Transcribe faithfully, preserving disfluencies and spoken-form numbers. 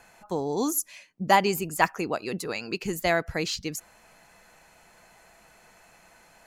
couples, that is exactly what you're doing because they're appreciative.